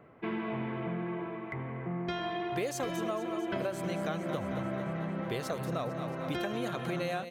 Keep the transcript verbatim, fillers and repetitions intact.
बे सावथुनाव रजनीकांत दं। बे सावथुनाव बिथांनि हाबफैनाया